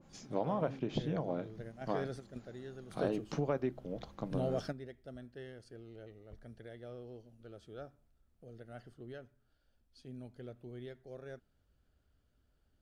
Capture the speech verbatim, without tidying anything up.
C'est vraiment à réfléchir, ouais. El drenaje ouais. de las alcantarillas de los techos. Hay pour et des contre. Comme no bajan directamente hacia el, el alcantarillado de la ciudad o el drenaje fluvial, sino que la tubería corre a